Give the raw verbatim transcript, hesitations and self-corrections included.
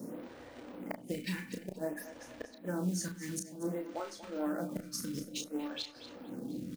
They packed the bags, and on the signs sounded once more across the village doors.